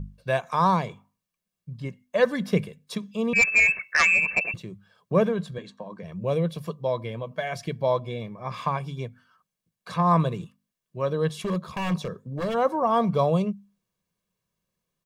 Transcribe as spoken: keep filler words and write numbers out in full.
that I get every ticket to any to, whether it's a baseball game, whether it's a football game, a basketball game, a hockey game, comedy, whether it's to a concert, wherever I'm going,